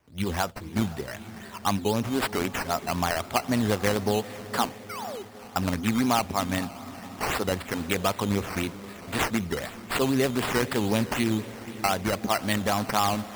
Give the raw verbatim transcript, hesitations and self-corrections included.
You have to leave there. I'm going to the States. Uh, my apartment is available. Come. I'm going to give you my apartment so that you can get back on your feet. Just leave there. So we left the church and we went to uh, the apartment downtown.